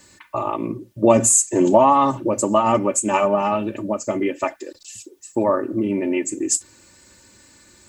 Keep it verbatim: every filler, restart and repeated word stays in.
um, what's in law, what's allowed, what's not allowed, and what's going to be effective for meeting the needs of these.